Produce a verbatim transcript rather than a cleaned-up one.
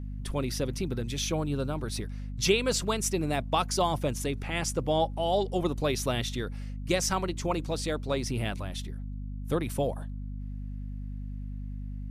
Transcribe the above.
twenty seventeen, but I'm just showing you the numbers here. Jameis Winston and that Bucs offense, they passed the ball all over the place last year. Guess how many twenty-plus yard plays he had last year? thirty-four.